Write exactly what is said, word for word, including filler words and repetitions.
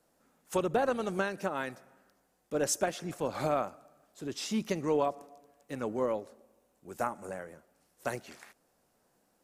for the betterment of mankind, but especially for her, so that she can grow up in a world without malaria. Thank you.